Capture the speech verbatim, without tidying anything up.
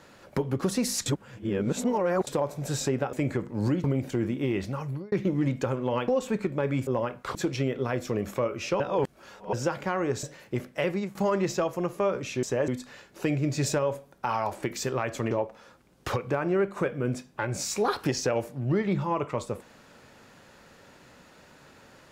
But because he's still here, Mister L'Oreal starting to see that think of re-coming through the ears, and I really, really don't like. Of course, we could maybe like touching it later on in Photoshop. Oh, Zacharias, if ever you find yourself on a photo shoot, says, thinking to yourself, ah, I'll fix it later on in the job, put down your equipment and slap yourself really hard across the